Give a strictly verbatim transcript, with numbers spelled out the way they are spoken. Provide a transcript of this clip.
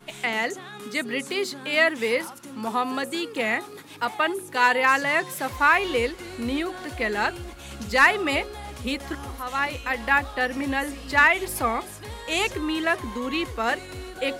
oil जे British Airways मोहम्मदीकेँ अपन कार्यालयक सफाई लेल नियुक्त कयलक, जाहिमे हीथ्रो हवाई अड्डा टर्मिनल चारि सँ एक मीलक दूरी पर